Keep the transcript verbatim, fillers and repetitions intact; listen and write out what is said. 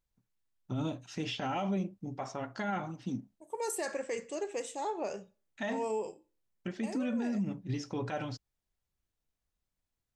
Ah, fechava, e não passava carro, enfim. Mas como assim? A prefeitura fechava? É, Ou... É, prefeitura ué. mesmo. Eles colocaram